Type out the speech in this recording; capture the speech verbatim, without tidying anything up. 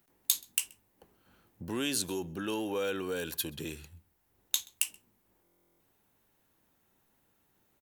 Breeze go blow well well today.